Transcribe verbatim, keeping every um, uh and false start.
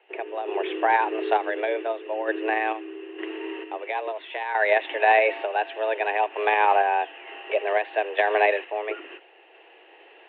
A couple of them were sprouting, so I've removed those boards now. Uh, we got a little shower yesterday, so that's really going to help them out, uh, getting the rest of them germinated for me.